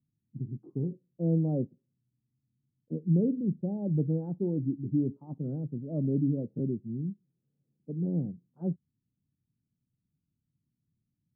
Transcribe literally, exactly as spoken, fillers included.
did he quit? And, like, it made me sad, but then afterwards he, he was hopping around, so I was like, oh, maybe he, like, hurt his knee. But, man, I've